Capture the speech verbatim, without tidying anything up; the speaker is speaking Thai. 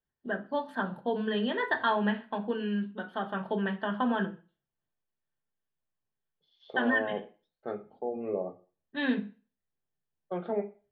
แบบพวกสังคมอะไรเงี้ยน่าจะเอาไหมของคุณแบบสอบสังคมไหมตอนเข้ามหนึ่งสอจำได้ไหมบสังคมเหรออืมค่อนข้าง